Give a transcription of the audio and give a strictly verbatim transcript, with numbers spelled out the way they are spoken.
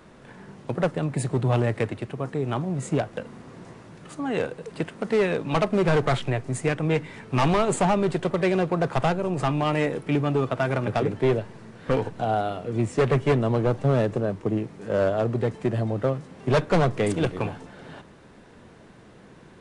ඔබටත් යම් කිසි කුතුහලයක් ඇති චිත්‍රපටයේ නම විසිඅට. සමය චිත්‍රපටයේ මටත් මේක හරි ප්‍රශ්නයක්. විසිඅට මේ නම සහ මේ චිත්‍රපටය ගැන පොඩ්ඩක් කතා කරමු. සම්මානය පිළිබඳව කතා කරන්න කලින් තේලා. ඔව්. විසිඅට කියන නම ගත්තම එතන පොඩි අර්බුදයක් තියෙන හැමෝටම ඉලක්කමක් ඇයි ඉලක්කම.